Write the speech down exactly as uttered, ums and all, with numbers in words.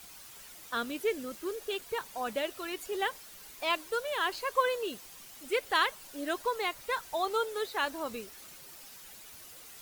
আমি যে নতুন কেকটা অর্ডার করেছিলাম একদমই আশা করিনি যে তার এরকম একটা অনন্য স্বাদ হবে।